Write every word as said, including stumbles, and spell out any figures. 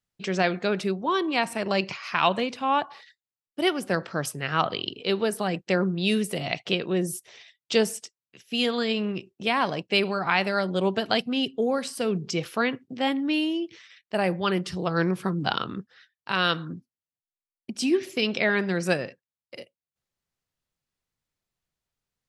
teachers I would go to, one, yes, I liked how they taught, but it was their personality. It was like their music. It was just feeling, yeah, like they were either a little bit like me or so different than me that I wanted to learn from them. Um, do you think, Erin, there's a,